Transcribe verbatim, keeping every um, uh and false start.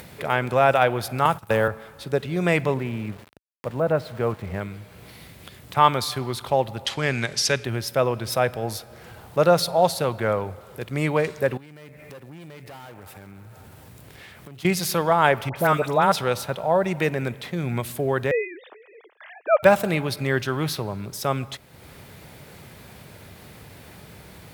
I am glad I was not there, so that you may believe, but let us go to him." Thomas, who was called the twin, said to his fellow disciples, "Let us also go, that, me wait, that, we may, that we may die with him." When Jesus arrived, he found that Lazarus had already been in the tomb four days. Bethany was near Jerusalem, some two